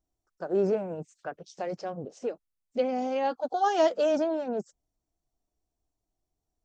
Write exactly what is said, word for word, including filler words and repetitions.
偉人につかって聞かれちゃうんですよ。で、ここは偉人につ